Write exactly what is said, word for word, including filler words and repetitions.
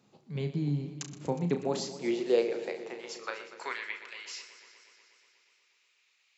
Maybe for me, the most usually I get affected is by cold replace.